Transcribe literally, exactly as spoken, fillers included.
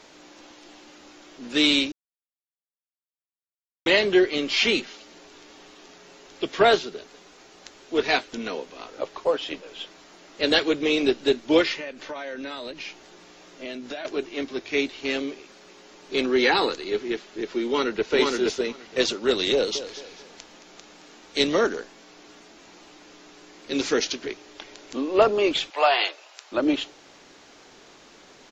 the commander-in-chief, the president, would have to know about it. Of course he does. And that would mean that, that Bush had prior knowledge, and that would implicate him in reality, if, if, if we wanted to face this thing as it really is, in murder in the first degree. Let me explain. Let me